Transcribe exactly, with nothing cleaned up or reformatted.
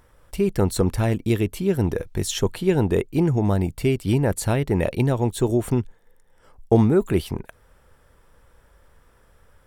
Tätern zum Teil irritierende bis schockierende Inhumanität jener Zeit in Erinnerung zu rufen, um möglichen